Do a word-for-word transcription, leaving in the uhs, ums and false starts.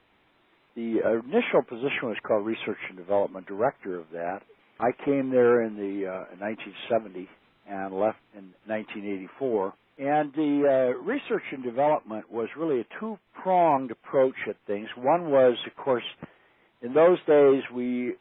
the initial position was called Research and Development Director of that. I came there in the uh, nineteen seventy and left in nineteen eighty-four. And the uh, research and development was really a two-pronged approach at things. One was, of course, in those days we